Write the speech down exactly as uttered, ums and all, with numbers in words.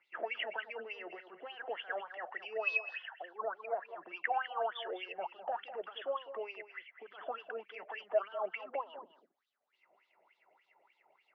Juicio quando eu eu gosto de ver com o que eu queria eu eu eu sempre joio eu sou eu que gosto do pessoal que que que que que que que que